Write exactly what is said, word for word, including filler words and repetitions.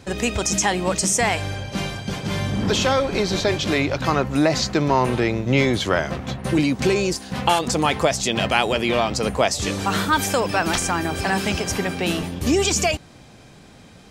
The people to tell you what to say. The show is essentially a kind of less demanding news round. Will you please answer my question about whether you'll answer the question? I have thought about my sign-off, and I think it's going to be... You just stay...